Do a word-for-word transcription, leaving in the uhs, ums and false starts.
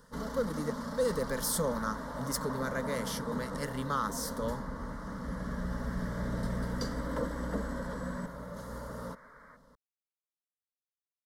Ma poi mi dite, vedete Persona, il disco di Marrakesh, come è rimasto?